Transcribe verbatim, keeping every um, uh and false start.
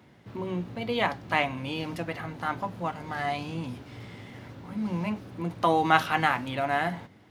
มึงไม่ได้อยากแต่งนี่มึงจะไปทำตามครอบครัวทำไมโอ้ยมึงแม่งมึงโตมาขนาดนี้แล้วนะ